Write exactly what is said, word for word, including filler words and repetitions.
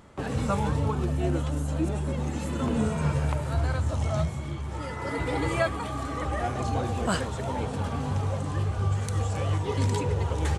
А.